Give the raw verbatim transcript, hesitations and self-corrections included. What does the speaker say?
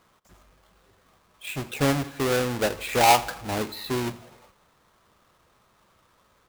She turned fearing that Jacques might see.